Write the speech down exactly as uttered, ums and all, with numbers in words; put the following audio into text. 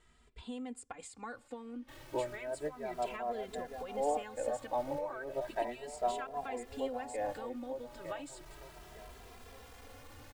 payments by smartphone, transform your tablet into a point-of-sale system, or you can use Shopify's P O S Go mobile device.